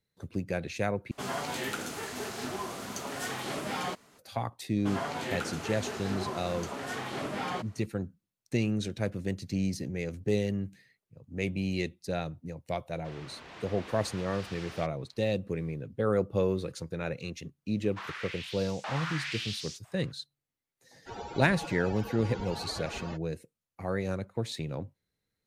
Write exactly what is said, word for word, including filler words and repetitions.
Complete Guide to Shadow People. Talked to, had suggestions of different things or type of entities it may have been. You know, maybe it, um, you know, thought that I was the whole crossing the arms. Maybe it thought I was dead, putting me in a burial pose, like something out of ancient Egypt, the crook and flail, all these different sorts of things. Last year, I went through a hypnosis session with Ariana Corsino,